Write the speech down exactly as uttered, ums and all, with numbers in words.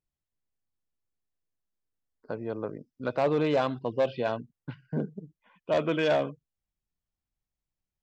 طب يلا بينا، لا تعادل ايه يا عم، ما تهزرش يا عم. تعادل ايه يا عم.